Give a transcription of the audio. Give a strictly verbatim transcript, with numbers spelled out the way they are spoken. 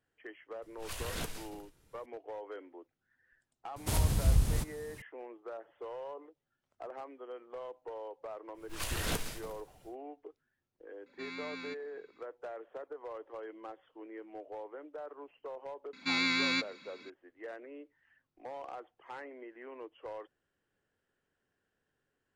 کشور نوساز بود و مقاوم بود، اما در طی شانزده سال الحمدلله با برنامه‌ریزی بسیار خوب تعداد و درصد واحدهای مسکونی مقاوم در روستاها به پنجاه درصد رسید. یعنی ما از پنج میلیون و چهارصد